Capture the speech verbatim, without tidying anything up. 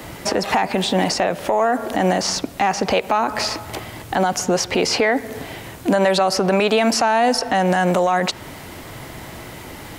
It is packaged in a set of four in this acetate box, and that's this piece here. And then there's also the medium size and then the large.